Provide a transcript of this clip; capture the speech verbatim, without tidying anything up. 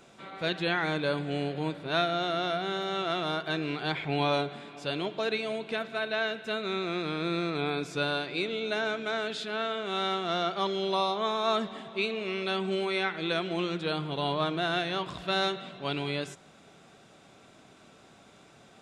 فجعله غثاء أحوى سنقرئك فلا تنسى إلا ما شاء الله إنه يعلم الجهر وما يخفى ونيسر